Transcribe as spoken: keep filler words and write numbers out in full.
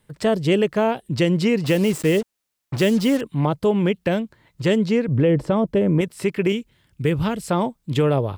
ᱞᱟᱠᱪᱟᱨ ᱡᱮᱞᱮᱠᱟ ᱡᱚᱧᱡᱤᱨ ᱡᱟᱱᱤ ᱥᱮ ᱡᱚᱧᱡᱤᱨ ᱢᱟᱛᱚᱢ ᱢᱤᱫᱴᱟᱝ ᱡᱚᱧᱡᱤᱨ ᱵᱞᱮᱰ ᱥᱟᱣᱛᱮ ᱢᱤᱫ ᱥᱤᱠᱲᱤ ᱵᱮᱣᱦᱟᱨ ᱥᱟᱣ ᱡᱚᱲᱟᱣᱟ ᱾